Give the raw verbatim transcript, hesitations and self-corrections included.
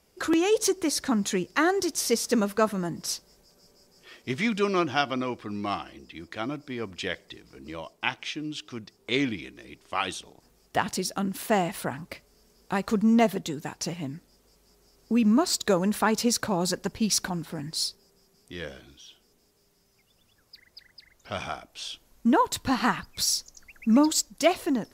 created this country and its system of government. If you do not have an open mind, you cannot be objective, and your actions could alienate Faisal. That is unfair, Frank. I could never do that to him. We must go and fight his cause at the peace conference. Yes. Perhaps. Not perhaps. Most definitely.